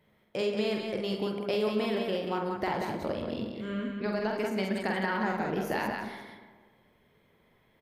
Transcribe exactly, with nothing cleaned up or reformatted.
ei, mel, niin kuin, ei ole melkein, vaan on täysin toimii. Mm. Jonka takia sinne ei myöskään enää haeta lisää.